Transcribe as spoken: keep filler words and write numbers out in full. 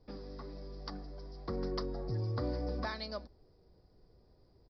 Banning a